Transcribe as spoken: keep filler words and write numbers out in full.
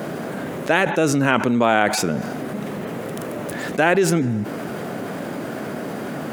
That doesn't happen by accident. That isn't